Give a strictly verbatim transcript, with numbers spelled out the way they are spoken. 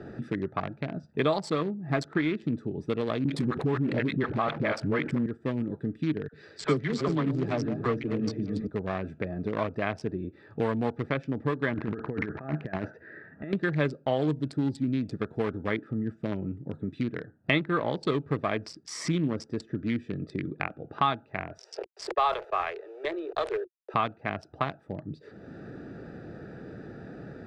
for your podcast. It also has creation tools that allow you to record and edit your podcast right from your phone or computer. So if you're someone who hasn't broken into using GarageBand or Audacity or a more professional program to record your podcast, Anchor has all of the tools you need to record right from your phone or computer. Anchor also provides seamless distribution to Apple Podcasts, Spotify, and many other podcast platforms.